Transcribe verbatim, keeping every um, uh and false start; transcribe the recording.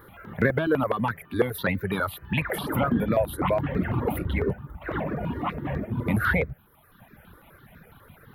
Rebellerna var maktlösa inför deras blixtrande laservapen och fick ge upp. En skepp